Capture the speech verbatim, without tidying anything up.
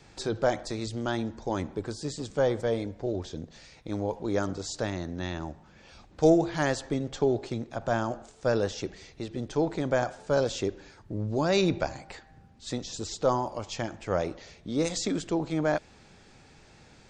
To back to his main point, because this is very, very important in what we understand now. Paul has been talking about fellowship. He's been talking about fellowship way back since the start of chapter eight. Yes, he was talking about